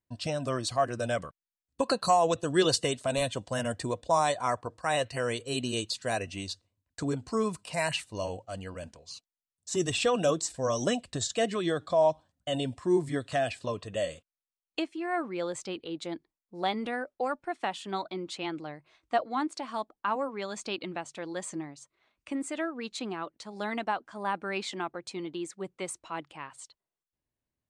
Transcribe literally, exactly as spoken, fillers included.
Chandler is harder than ever. Book a call with the Real Estate Financial Planner to apply our proprietary eighty-eight strategies to improve cash flow on your rentals. See the show notes for a link to schedule your call and improve your cash flow today. If you're a real estate agent, lender, or professional in Chandler that wants to help our real estate investor listeners, consider reaching out to learn about collaboration opportunities with this podcast.